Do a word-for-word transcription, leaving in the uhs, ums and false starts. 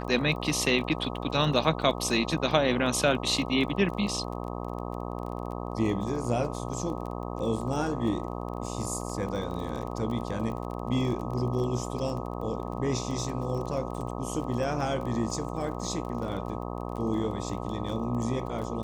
Demek ki sevgi tutkudan daha kapsayıcı, daha evrensel bir şey diyebilir miyiz? Diyebiliriz. Zaten tutku çok öznel bir hisse dayanıyor. Yani tabii ki hani bir grubu oluşturan o beş kişinin ortak tutkusu bile her biri için farklı şekillerde doğuyor ve şekilleniyor. Ama müziğe karşı olan